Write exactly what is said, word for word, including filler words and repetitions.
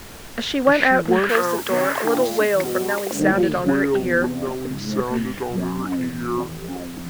As she went out and closed the door, a little wail from Nellie sounded on her ear.